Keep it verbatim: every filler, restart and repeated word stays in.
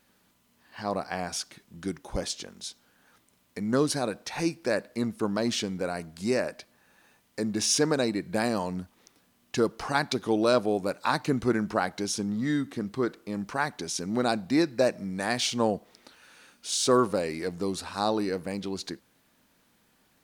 how to ask good questions and knows how to take that information that I get and disseminate it down to a practical level that I can put in practice and you can put in practice. And when I did that national survey of those highly evangelistic